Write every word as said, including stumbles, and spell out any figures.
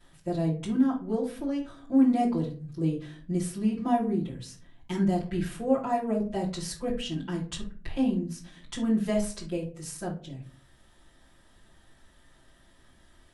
that I do not willfully or negligently mislead my readers, and that before I wrote that description, I took pains to investigate the subject.